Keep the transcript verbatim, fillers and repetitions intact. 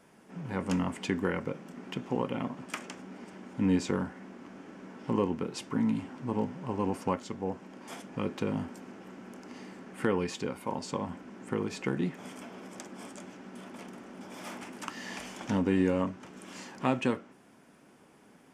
have enough to grab it, to pull it out. And these are a little bit springy, a little, a little flexible, but uh, fairly stiff also, fairly sturdy. Now the uh, object